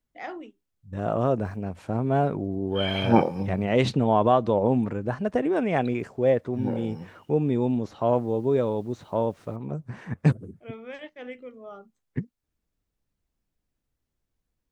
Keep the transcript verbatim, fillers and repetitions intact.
قوي. ده اه ده احنا فاهمة، ويعني عشنا مع بعض عمر، ده احنا تقريبا يعني اخوات، امي وامي وامه صحاب، وابويا وابوه صحاب، فاهمة. ربنا يخليكم لبعض.